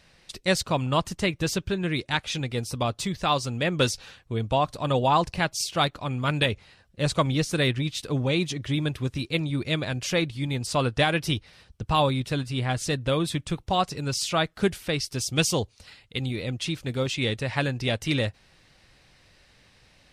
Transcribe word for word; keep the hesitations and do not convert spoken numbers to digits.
Eskom not to take disciplinary action against about two thousand members who embarked on a wildcat strike on Monday. Eskom yesterday reached a wage agreement with the N U M and trade union Solidarity. The power utility has said those who took part in the strike could face dismissal. N U M chief negotiator Helen Diatile